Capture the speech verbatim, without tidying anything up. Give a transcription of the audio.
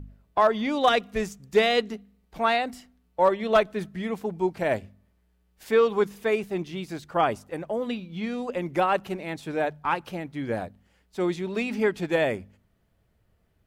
Are you like this dead plant, or are you like this beautiful bouquet filled with faith in Jesus Christ? And only you and God can answer that. I can't do that. So as you leave here today,